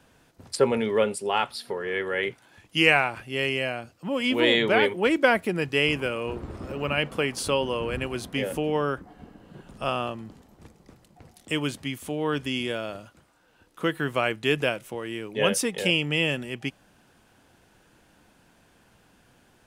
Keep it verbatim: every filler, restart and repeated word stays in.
someone who runs laps for you, right? Yeah, yeah, yeah. Well, even way, back, way, way back in the day, though, when I played solo, and it was before, yeah. um, it was before the uh, Quick Revive did that for you. Yeah, Once it yeah. came in, it became